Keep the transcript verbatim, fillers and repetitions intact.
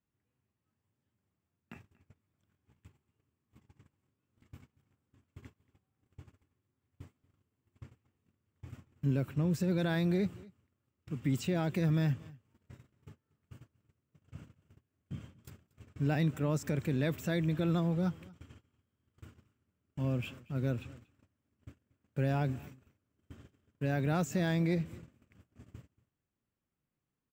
लखनऊ से अगर आएंगे तो पीछे आके हमें लाइन क्रॉस करके लेफ़्ट साइड निकलना होगा, और अगर प्रयाग प्रयागराज से आएंगे